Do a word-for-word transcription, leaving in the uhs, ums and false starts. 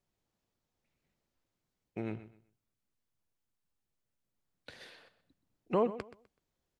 Mm. No,